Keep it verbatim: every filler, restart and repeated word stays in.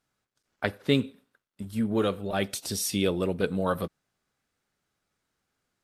I think you would have liked to see a little bit more of a